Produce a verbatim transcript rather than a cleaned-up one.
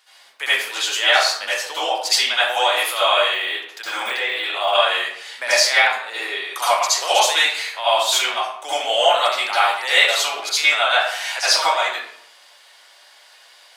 Bent Friis Bjergs Matador tema, hvorefter øh, den unge Daniel og øh, Mads Skjern øh, kommer til Korsbæk og synger godmorgen, og det er en dejlig dag, og solen skinner der. Altså kommer ikke